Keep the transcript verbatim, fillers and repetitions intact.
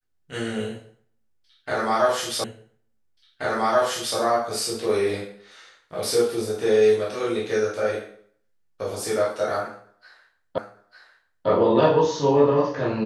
انا ما اعرفش بصراحة قصته ايه او سيرته الذاتية ايه. ما تقول لي كده طيب، تفاصيل اكتر عنه. أه والله بص، هو دوت كان